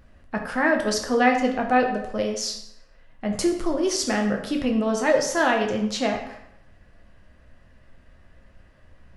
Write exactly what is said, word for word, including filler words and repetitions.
A crowd was collected about the place, and two policemen were keeping those outside in check.